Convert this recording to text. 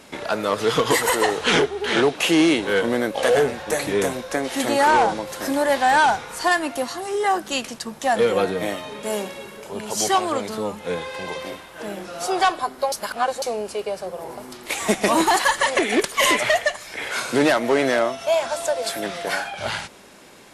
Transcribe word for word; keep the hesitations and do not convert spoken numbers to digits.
안 나오세요? 그 로키 네. 보면은 땡땡땡땡 드디어 그 노래가요 사람이 이렇게 활력이 이렇게 돋게 한대요. 네 맞아요. 네. 네. 네. 뭐 시험으로도 네, 본 것 같아요. 네. 심장 박동 나가르수 움직여서 그런가? 눈이 안 보이네요. 네 헛소리. 저녁 때.